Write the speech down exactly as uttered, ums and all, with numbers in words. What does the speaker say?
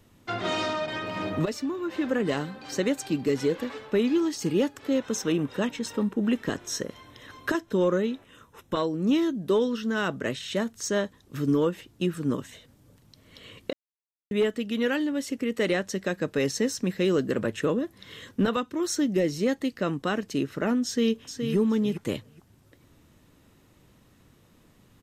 восьмого февраля в советских газетах появилась редкая по своим качествам публикация, которой вполне должно обращаться вновь и вновь. Это ответы генерального секретаря ЦК КПСС Михаила Горбачева на вопросы газеты Компартии Франции «Юманите».